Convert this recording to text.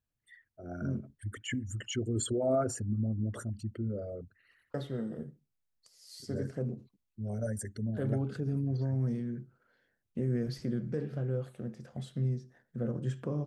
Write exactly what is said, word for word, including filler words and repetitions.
Heu, Mmh. vu que tu vu que tu reçois, c'est le moment de montrer un petit peu, heu, Parce que, ouais, c'était ouais, très beau. voilà, exactement. Très Et là, beau, très émouvant et, euh, il y a eu aussi de belles valeurs qui ont été transmises, les valeurs du sport,